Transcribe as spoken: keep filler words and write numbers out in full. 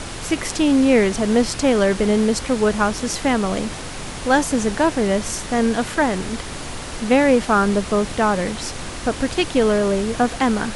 Sixteen years had Miss Taylor been in Mister Woodhouse's family, less as a governess than a friend, very fond of both daughters, but particularly of Emma.